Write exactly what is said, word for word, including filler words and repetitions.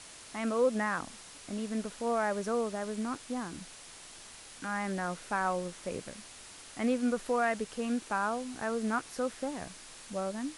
I am old now, and even before I was old I was not young. I am now foul of favour, and even before I became foul I was not so fair. Well then,